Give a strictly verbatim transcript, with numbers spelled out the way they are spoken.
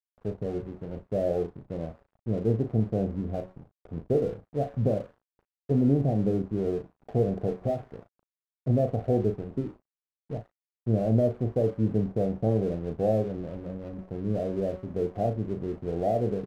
okay, is he going to sell? Is he going to, you know, those are concerns you have to consider. Yeah. But in the meantime, there's your quote-unquote practice. And that's a whole different beat. Yeah. You know, and that's just like you've been saying some of it on your blog, and, and, and, and for me, I reacted very positively to a lot of it,